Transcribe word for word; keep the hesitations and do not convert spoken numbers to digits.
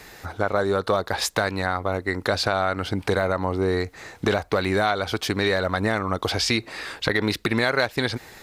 la radio a toda castaña para que en casa nos enteráramos de, de la actualidad a las ocho y media de la mañana, una cosa así. O sea que mis primeras reacciones